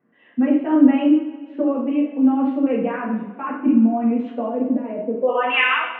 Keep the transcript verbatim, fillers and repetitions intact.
mas também sobre o nosso legado de patrimônio histórico da época colonial